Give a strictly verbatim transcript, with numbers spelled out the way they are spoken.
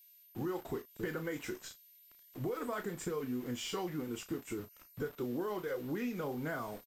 Real quick. Okay, the Matrix. What if I can tell you and show you in the scripture that the world that we know now